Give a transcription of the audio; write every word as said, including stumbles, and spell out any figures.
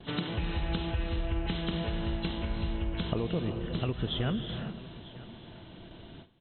Hallo Toni. Hallo Christian.